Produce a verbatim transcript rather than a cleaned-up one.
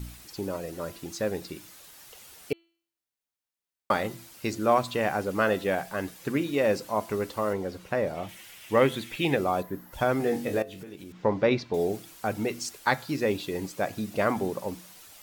sixty-nine and nineteen seventy. In his last year as a manager and three years after retiring as a player, Rose was penalised with permanent ineligibility from baseball amidst accusations that he gambled on